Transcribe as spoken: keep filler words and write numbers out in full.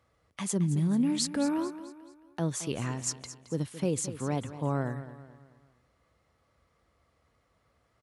As a milliner's girl? Elsie asked, with a face of red horror.